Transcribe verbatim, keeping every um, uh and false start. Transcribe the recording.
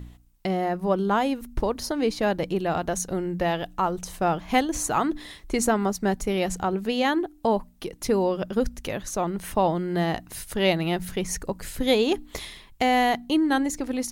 eh, vår livepodd som vi körde i lördags under Allt för hälsan tillsammans med Therese Alvén och Tor Rutgersson från eh, föreningen Frisk och Fri. Eh, innan ni ska få lyssna